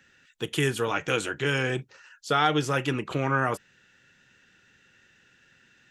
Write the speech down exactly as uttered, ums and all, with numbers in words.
the kids were like, those are good. So I was like in the corner. I was